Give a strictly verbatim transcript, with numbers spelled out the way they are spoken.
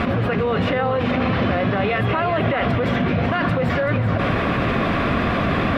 So it's like a little challenge, and uh, yeah, it's kind of like that Twister. It's not Twister.